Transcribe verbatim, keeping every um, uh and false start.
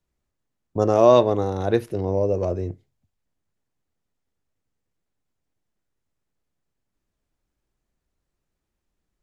ما انا اه ما انا عرفت الموضوع ده بعدين.